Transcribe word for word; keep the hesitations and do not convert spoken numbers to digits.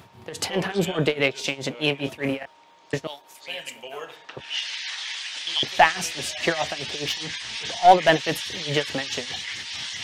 There's ten times more data exchange in E M V three D S. Digital fast and secure authentication with all the benefits we just mentioned.